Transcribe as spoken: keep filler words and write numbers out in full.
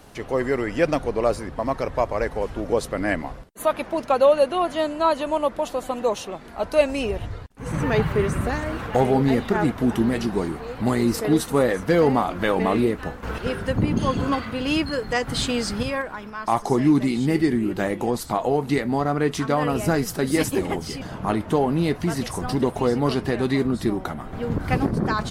Koji vjeruju jednako dolaziti, pa makar papa rekao tu gospe nema. Svaki put kada ovdje dođem, nađem ono pošto sam došla, a to je mir. Ovo mi je prvi put u Međugorju. Moje iskustvo je veoma, veoma lijepo. Ako ljudi ne vjeruju da je Gospa ovdje, moram reći da ona zaista jeste ovdje. Ali to nije fizičko čudo koje možete dodirnuti rukama.